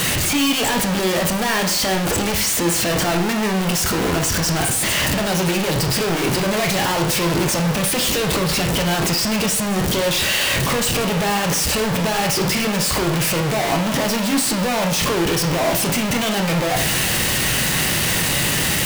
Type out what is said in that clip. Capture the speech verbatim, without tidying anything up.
till att bli ett världskänt livsstilsföretag med hur mycket skor och väskor som helst. Men alltså det är helt otroligt. De har verkligen allt från liksom, de perfekta utgångsklackarna till snygga sneakers, crossbody bags, tote bags och till och med skor för barn. Alltså just barnskor är så bra, för Tintin har nämligen börjat